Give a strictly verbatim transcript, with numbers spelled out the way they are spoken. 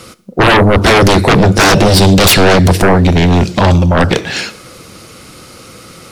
or repair the equipment that is in disarray before getting it on the market.